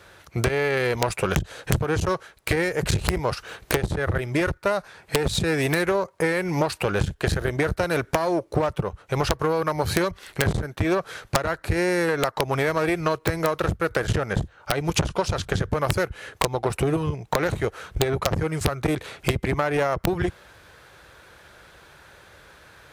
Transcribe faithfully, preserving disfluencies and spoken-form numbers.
de Móstoles. Es por eso que exigimos que se reinvierta ese dinero en Móstoles, que se reinvierta en el P A U cuatro. Hemos aprobado una moción en ese sentido para que la Comunidad de Madrid no tenga otras pretensiones. Hay muchas cosas que se pueden hacer, como construir un colegio de educación infantil y primaria pública.